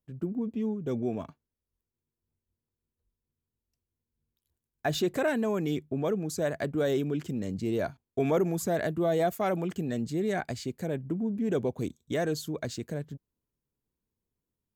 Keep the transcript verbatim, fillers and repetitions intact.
da dubu biyu da goma. A shekara nawa ne Umar Musa Yar'adua ya yi mulkin Najeriya? Umar Musa Yar'adua ya fara mulkin Najeriya a shekarar dubu biyu da bakwai, ya rasu a shekarar